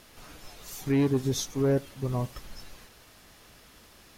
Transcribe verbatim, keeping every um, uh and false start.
Free registrware do not.